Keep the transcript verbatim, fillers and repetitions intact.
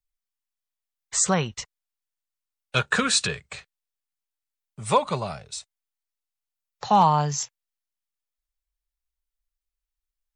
Slate. Acoustic. Vocalize. Pause.